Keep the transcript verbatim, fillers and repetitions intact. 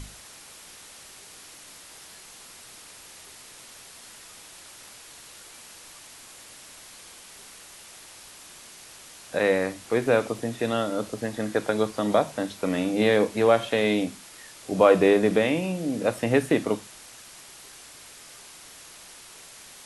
É, pois é, eu tô sentindo, eu tô sentindo que ele tá gostando bastante também. E eu, eu achei o boy dele bem, assim, recíproco.